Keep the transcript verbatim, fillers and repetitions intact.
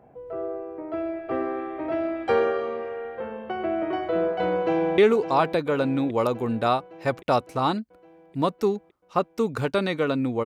ಏಳು ಆಟಗಳನ್ನು ಒಳಗೊಂಡ ಹೆಪ್ಟಾಥ್ಲಾನ್ ಮತ್ತು ಹತ್ತು ಘಟನೆಗಳನ್ನು